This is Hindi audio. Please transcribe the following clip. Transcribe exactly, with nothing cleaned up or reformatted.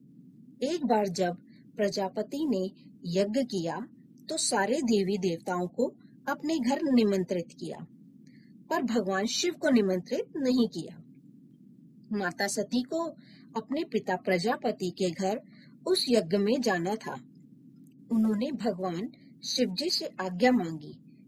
एक बार जब प्रजापति ने यज्ञ किया तो सारे देवी देवताओं को अपने घर निमंत्रित किया, पर भगवान शिव को निमंत्रित नहीं किया। माता सती को अपने पिता प्रजापति के घर उस यज्ञ में जाना था। उन्होंने भगवान शिवजी से आज्ञा मांगी